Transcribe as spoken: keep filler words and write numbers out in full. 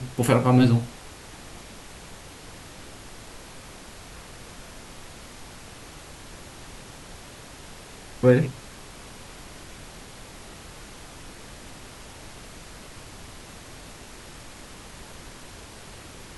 pour faire la parmesan. Ouais.